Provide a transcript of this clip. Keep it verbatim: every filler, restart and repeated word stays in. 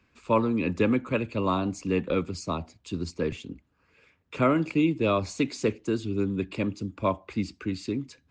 following a Democratic Alliance-led oversight to the station. Currently, there are six sectors within the Kempton Park Police Precinct,